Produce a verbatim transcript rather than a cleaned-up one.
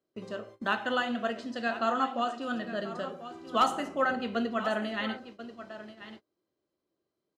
డాక్టర్లు ఆయన పరీక్షించగా corona positive అని నిర్ధారించారు. శ్వాస తీసుకోవడానికి ఇబ్బంది పడ్డారని ఆయన ఇబ్బంది పడ్డారని ఆయన